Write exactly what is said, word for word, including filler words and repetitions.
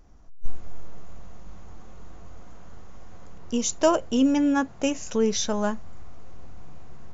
и что именно ты слышала